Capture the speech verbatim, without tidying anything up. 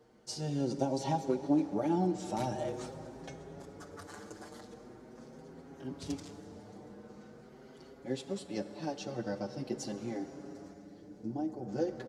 Says that was halfway point, round five. Empty. There's supposed to be a patch autograph. I think it's in here. Michael Vick.